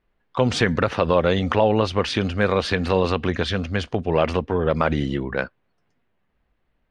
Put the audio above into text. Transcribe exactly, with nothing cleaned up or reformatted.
Com sempre, Fedora inclou les versions més recents de les aplicacions més populars del programari lliure.